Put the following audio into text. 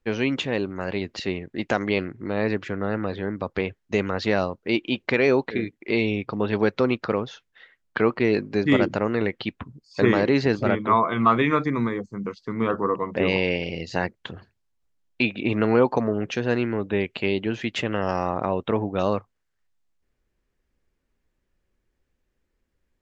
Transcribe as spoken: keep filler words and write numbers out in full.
Yo soy hincha del Madrid, sí, y también me ha decepcionado demasiado Mbappé, demasiado. Y, y creo Sí, que eh, como se fue Toni Kroos, creo que sí, desbarataron el equipo. El sí, Madrid se sí, desbarató. no, el Madrid no tiene un medio centro, estoy muy de acuerdo contigo. Eh, exacto. Y, y no veo como muchos ánimos de que ellos fichen a, a otro jugador.